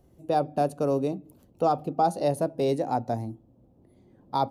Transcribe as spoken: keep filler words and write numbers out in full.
पे आप टच करोगे तो आपके पास ऐसा पेज आता है। आप